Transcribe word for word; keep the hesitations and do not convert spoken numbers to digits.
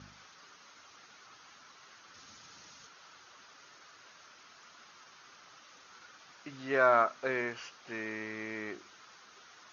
Ya, este...